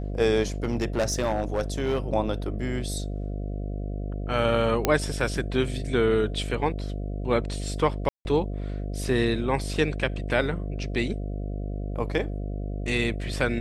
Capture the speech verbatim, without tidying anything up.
Euh, je peux me déplacer en voiture ou en autobus. Euh, ouais, c'est ça, c'est deux villes euh, différentes. Pour la petite histoire, Porto, c'est l'ancienne capitale du pays. Ok. Et puis ça